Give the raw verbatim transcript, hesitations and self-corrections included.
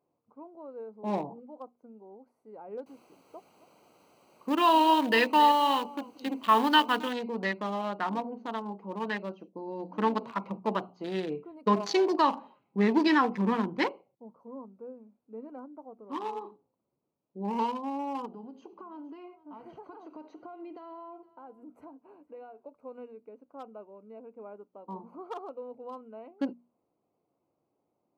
그런 거에 대해서 어. 정보 같은 거 혹시 알려줄 수 있어? 그럼 내가 그 지금 다문화 가정이고 내가 남아공 사람하고 결혼해 가지고 그런 거 음. 다 겪어봤지. 너 그니까. 친구가 외국인하고 결혼한대? 어 결혼한대. 내년에 한다고 하더라고. 와 너무 축하한데? 아 축하 축하 축하합니다. 아 진짜 내가 꼭 전해줄게 축하한다고 언니가 그렇게 말해줬다고. 어. 너무 고맙네. 근